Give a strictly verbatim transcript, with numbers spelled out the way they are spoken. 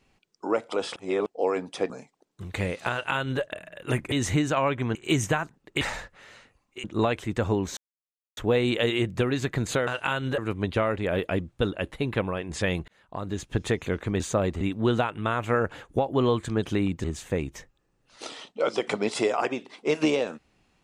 recklessly or intentionally. Okay, and, and uh, like, is his argument, is that it, it likely to hold sway? It, there is a conservative and conservative majority, I, I, I think I'm right in saying, on this particular committee side. Will that matter? What will ultimately lead to his fate? The committee, I mean, in the end,